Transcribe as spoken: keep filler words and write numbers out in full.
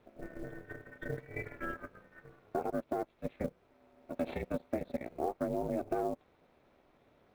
The ship is facing it, marking only about